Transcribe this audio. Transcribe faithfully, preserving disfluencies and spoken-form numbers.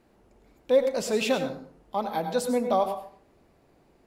take a session on adjustment of